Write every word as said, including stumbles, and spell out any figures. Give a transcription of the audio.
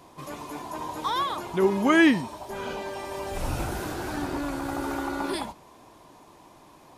Oh! No way!